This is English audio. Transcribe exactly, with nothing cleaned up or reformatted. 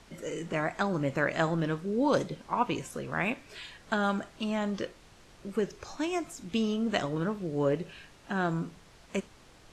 They're element, they're element of wood, obviously, right? Um, and with plants being the element of wood, um, it,